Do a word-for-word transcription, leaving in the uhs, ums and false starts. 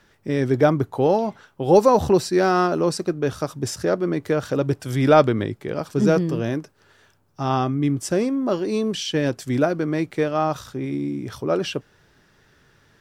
וגם בקור. רוב האוכלוסייה לא עוסקת בהכרח בשחייה במי קרח, אלא בטבילה במי קרח, וזה הטרנד. הממצאים מראים שהטבילה במי קרח היא יכולה לשפר.